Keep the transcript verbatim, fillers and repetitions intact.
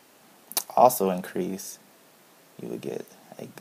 also increase, you would get a